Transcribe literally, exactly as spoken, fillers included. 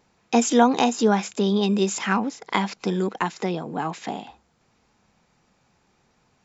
As long as you are staying in this house, I have to look after your welfare.